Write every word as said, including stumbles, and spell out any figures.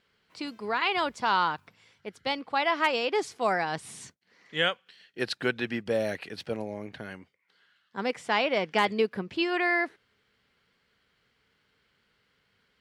To Grino Talk. It's been quite a hiatus for us. Yep. It's good to be back. It's been a long time. I'm excited. Got a new computer.